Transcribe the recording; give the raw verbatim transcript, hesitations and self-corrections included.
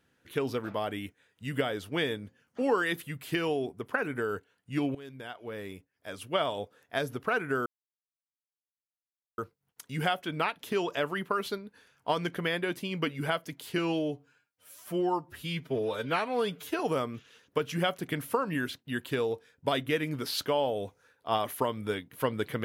kills everybody, you guys win. Or if you kill the Predator, you'll win that way as well. As the Predator, you have to not kill every person on the commando team, but you have to kill four people, and not only kill them, but you have to confirm your your kill by getting the skull uh, from the from the commando.